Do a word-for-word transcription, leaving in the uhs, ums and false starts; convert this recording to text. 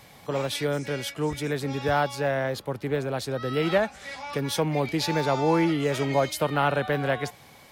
Col·laboració entre els clubs i les entitats esportives de la ciutat de Lleida, que en són moltíssimes avui i és un goig tornar a reprendre aquest